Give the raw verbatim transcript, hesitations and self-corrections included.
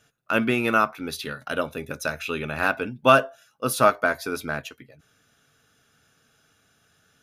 I'm being an optimist here. I don't think that's actually going to happen, but let's talk back to this matchup again.